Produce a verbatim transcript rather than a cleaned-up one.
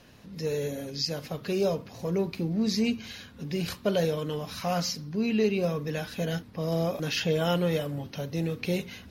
د زعفرکۍ او په خولو کې ووزي د خپل یو نو خاص بوی لري او بل اخره په نشیانو یا معتادینو کې